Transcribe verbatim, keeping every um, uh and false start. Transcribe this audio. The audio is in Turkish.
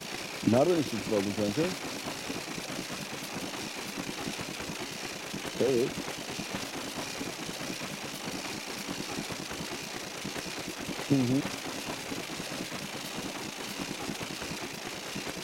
Nereden ışıltı aldın kanka? Evet. Hı hı.